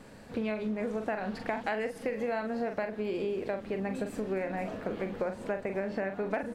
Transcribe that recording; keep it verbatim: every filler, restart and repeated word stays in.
opinią innych Złota Rączka, ale stwierdziłam, że Barbie i Rob jednak zasługuje na jakikolwiek głos, dlatego że był bardzo